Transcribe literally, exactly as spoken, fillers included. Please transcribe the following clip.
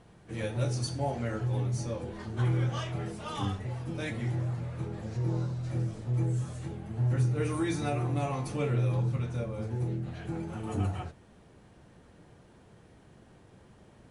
Yeah, that's a small miracle in itself. Thank you. There's, there's a reason that I'm not on Twitter, though, I'll put it that way.